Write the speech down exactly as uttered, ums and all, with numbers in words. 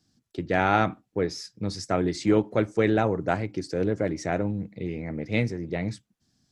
que ya pues, nos estableció cuál fue el abordaje que ustedes le realizaron en emergencias y ya en,